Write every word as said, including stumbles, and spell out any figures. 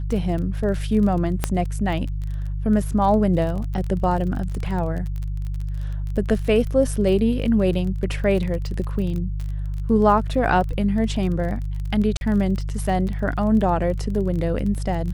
to him for a few moments next night from a small window at the bottom of the tower. But the faithless lady-in-waiting betrayed her to the queen, who locked her up in her chamber and determined to send her own daughter to the window instead.